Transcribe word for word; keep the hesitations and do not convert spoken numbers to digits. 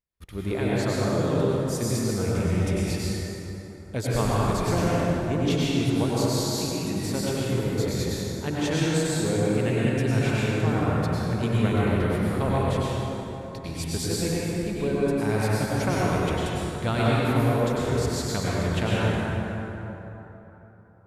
with the Amazon world since the nineteen eighties. As part of his training, Hinch was once seated in such influences and chose to work in an international environment when he graduated from college. To be specific, he worked as a travel agent, guiding foreign tourists coming to China.